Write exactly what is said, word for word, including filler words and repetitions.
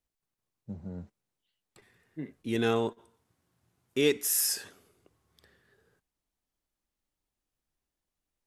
Mm-hmm. You know, it's